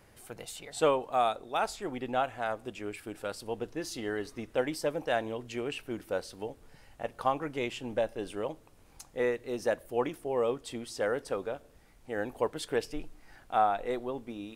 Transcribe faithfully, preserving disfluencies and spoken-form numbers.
for this year? So uh, last year we did not have the Jewish Food Festival, but this year is the thirty-seventh Annual Jewish Food Festival at Congregation Beth Israel. It is at forty-four oh two Saratoga here in Corpus Christi. Uh, it will be